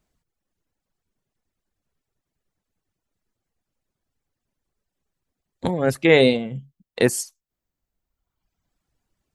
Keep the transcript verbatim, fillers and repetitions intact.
No, es que es